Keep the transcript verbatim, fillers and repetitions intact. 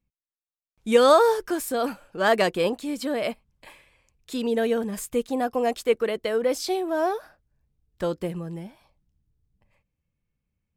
ようこそ我が研究所へ。君のような素敵な子が来てくれて嬉しいわ。とてもね。